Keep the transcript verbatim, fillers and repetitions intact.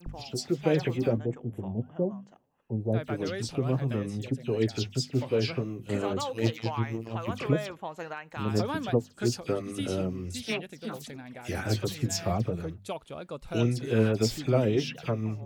Schnitzelfleisch, ja gut, am besten so 'n Mixer und sagst dir, 'was willst du machen? Dann gibst du euch das Schnitzelfleisch schon, äh, zurecht, wie du nur noch geklopft. Und wenn das geklopft ist, dann, ähm ja, einfach viel zarter dann. Und, äh, das Fleisch kann